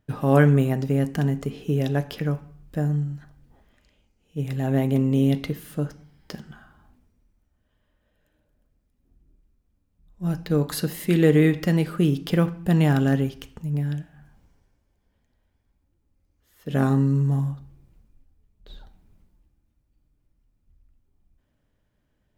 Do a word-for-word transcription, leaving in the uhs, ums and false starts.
Du har medvetandet i hela kroppen, hela vägen ner till fötterna. Och att du också fyller ut energikroppen i alla riktningar. Framåt.